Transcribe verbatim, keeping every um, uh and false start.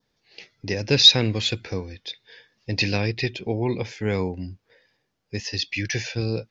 The other son was a poet, and delighted all of Rome with his beautiful